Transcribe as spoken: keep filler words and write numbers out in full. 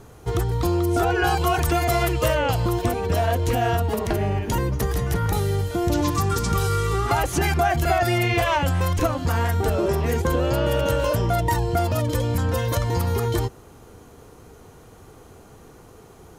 Solo por tu culpa, ingrata mujer. Hace cuatro días tomando esto.